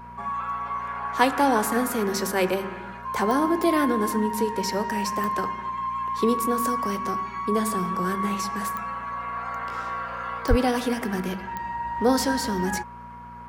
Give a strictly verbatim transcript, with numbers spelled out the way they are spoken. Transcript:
ハイタワーさん世の書斎でタワーオブテラーの謎について紹介した後、秘密の倉庫へと皆さんをご案内します。扉が開くまでもう少々お待ちください。